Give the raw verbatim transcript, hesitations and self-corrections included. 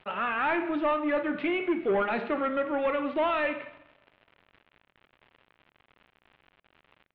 I was on the other team before, and I still remember what it was like.